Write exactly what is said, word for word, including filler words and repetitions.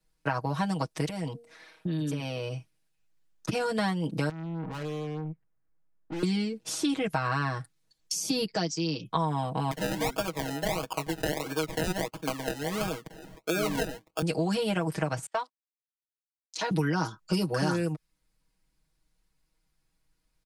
라고 하는 것들은 음, 이제 태어난 년, 월, 일, 시를 봐. 시까지. 어, 어. 생각하는 건데, 거기서 이런 경우가 어떻게 나오냐면은, 오해. 언니 오행이라고 들어봤어? 잘 몰라. 그게 뭐야? 그